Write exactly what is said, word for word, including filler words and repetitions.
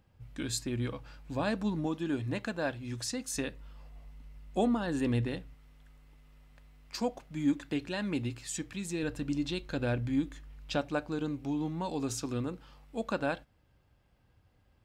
gösteriyor. Weibull modülü ne kadar yüksekse o malzemede çok büyük, beklenmedik, sürpriz yaratabilecek kadar büyük çatlakların bulunma olasılığının o kadar